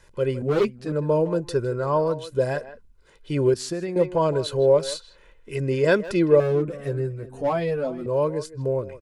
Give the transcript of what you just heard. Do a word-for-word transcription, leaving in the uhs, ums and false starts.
But he waked in a moment to the knowledge that he was sitting upon his horse in the empty road and in the quiet of an August morning.